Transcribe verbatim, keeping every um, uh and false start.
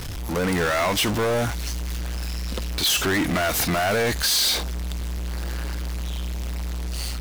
linear algebra, discrete mathematics,